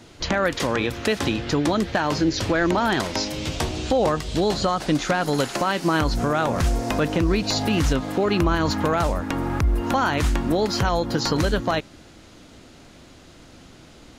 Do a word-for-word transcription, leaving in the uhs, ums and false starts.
territory of fifty to one thousand square miles. four. Wolves often travel at five miles per hour, but can reach speeds of forty miles per hour. five. Wolves howl to solidify